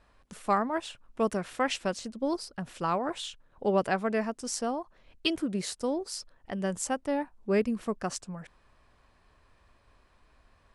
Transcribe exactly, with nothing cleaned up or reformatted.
The farmers brought their fresh vegetables and flowers, or whatever they had to sell, into these stalls and then sat there waiting for customers.